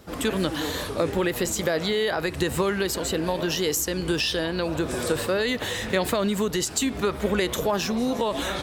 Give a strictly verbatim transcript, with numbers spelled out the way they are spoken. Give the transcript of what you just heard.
Nocturne pour les festivaliers avec des vols essentiellement de G S M, de chaînes ou de portefeuille. Et enfin au niveau des stupes pour les trois jours,